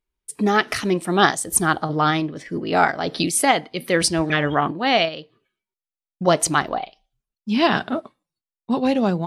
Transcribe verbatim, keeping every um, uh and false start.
not coming from us. It's not aligned with who we are. Like you said, if there's no right or wrong way, what's my way? Yeah. What way do I want?